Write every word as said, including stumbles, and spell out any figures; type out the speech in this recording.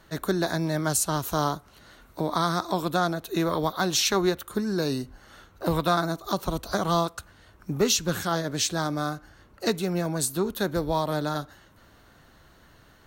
كل أن مسافة وأغدانة وعلى الشوية كلي أغدانة أطرت عراق بش بخايا بشلامة اديم يوم ازدوته بوارلا